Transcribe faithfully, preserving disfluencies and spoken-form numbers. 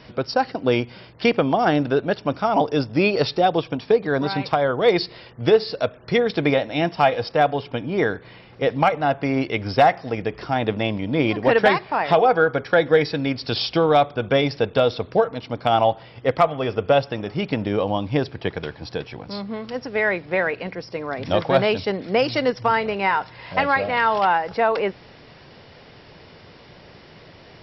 But secondly, keep in mind that Mitch McConnell is the establishment figure in this right. entire race. This appears to be an anti-establishment year. It might not be exactly the kind of name you need. It could have backfired. However, but Trey Grayson needs to stir up the base that does support Mitch McConnell. It probably is the best thing that he can do among his particular constituents. Mm-hmm. It's a very, very interesting race. No question. The nation, nation is finding out. That's and right, right now, uh, Joe is